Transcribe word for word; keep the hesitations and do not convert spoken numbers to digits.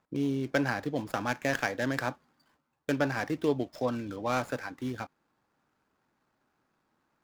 มีปัญหาที่ผมสามารถแก้ไขได้ไหมครับเป็นปัญหาที่ตัวบุคคลหรือว่าสถานที่ครับ